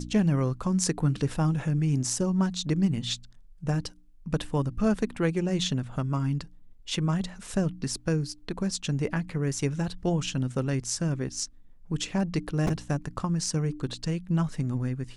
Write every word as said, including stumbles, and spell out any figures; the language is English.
General consequently found her means so much diminished that, but for the perfect regulation of her mind, she might have felt disposed to question the accuracy of that portion of the late service which had declared that the commissary could take nothing away with